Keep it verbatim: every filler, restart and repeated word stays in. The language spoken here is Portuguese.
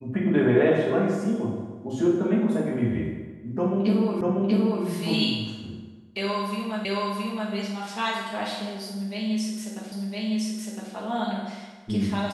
no pico do Everest, lá em cima, o senhor também consegue me ver. Então não tem, Eu, então não eu tem ouvi, eu ouvi uma, eu ouvi uma vez uma frase que eu acho que resume bem isso que você está bem isso que você tá falando, que fala Hum.